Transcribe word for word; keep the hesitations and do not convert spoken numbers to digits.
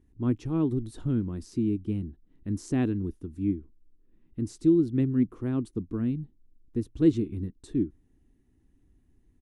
My childhood's home I see again, and sadden with the view. And still as memory crowds the brain, there's pleasure in it too.